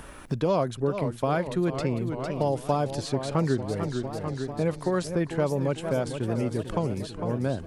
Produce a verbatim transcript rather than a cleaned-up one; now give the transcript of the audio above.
The dogs, working five to a team, haul five to six hundred weight, and of course they travel much faster than either ponies or men.